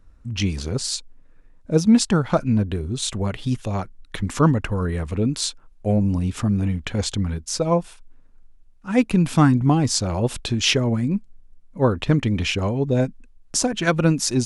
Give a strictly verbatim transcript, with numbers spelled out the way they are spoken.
Jesus. As Mister Hutton adduced what he thought confirmatory evidence only from the New Testament itself, I confined myself to showing, or attempting to show, that such evidence is